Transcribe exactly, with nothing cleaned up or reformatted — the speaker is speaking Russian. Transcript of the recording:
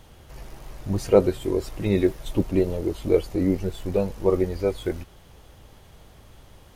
Мы с радостью восприняли вступление государства Южный Судан в Организацию Объединенных Наций.